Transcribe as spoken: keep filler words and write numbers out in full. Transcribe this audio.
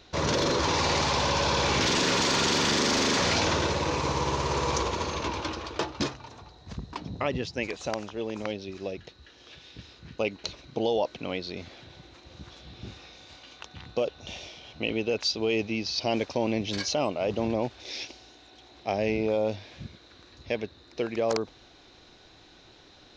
I just think it sounds really noisy, like like blow up noisy. But maybe that's the way these Honda clone engines sound. I don't know. I uh, have a thirty dollar